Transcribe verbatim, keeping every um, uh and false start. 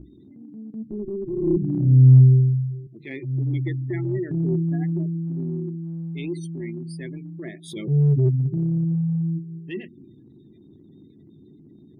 Okay, when we get down here, we'll back up to A string, seventh fret. So, finish.